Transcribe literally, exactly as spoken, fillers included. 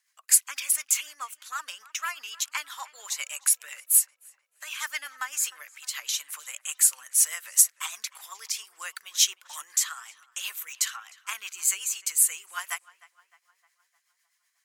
and has a team of plumbing, drainage and hot water experts. They have an amazing reputation for their excellent service and quality workmanship on time, every time. And it is easy to see why they...